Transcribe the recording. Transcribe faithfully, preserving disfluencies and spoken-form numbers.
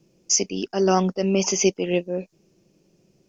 City along the Mississippi River.